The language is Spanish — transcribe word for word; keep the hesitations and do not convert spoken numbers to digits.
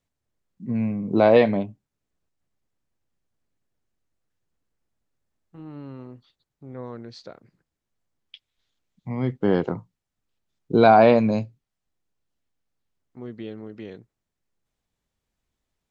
Mm, la M. Mm, no, no está. Uy, pero. La N. Muy bien, muy bien.